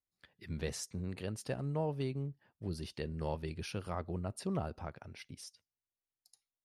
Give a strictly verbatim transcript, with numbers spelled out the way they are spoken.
Im Westen grenzt er an Norwegen, wo sich der Norwegische Rago-Nationalpark anschließt.